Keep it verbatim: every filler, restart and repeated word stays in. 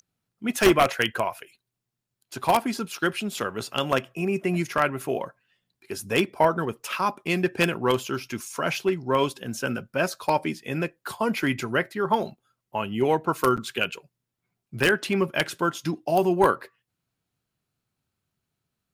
Let me tell you about Trade Coffee. It's a coffee subscription service unlike anything you've tried before because they partner with top independent roasters to freshly roast and send the best coffees in the country direct to your home on your preferred schedule. Their team of experts do all the work.